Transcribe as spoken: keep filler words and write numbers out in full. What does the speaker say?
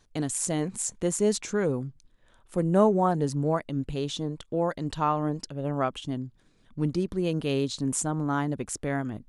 In a sense, this is true, for no one is more impatient or intolerant of interruption when deeply engaged in some line of experiment